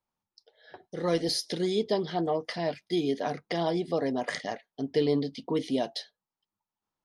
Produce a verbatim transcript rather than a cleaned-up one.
Roedd y stryd yng nghanol Caerdydd ar gau bore Mercher yn dilyn y digwyddiad.